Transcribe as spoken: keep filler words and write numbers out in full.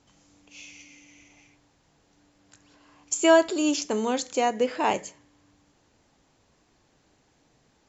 все отлично можете отдыхать